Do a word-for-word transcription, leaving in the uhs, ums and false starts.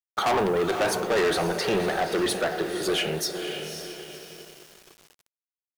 commonly the best players on the team at their respective positions.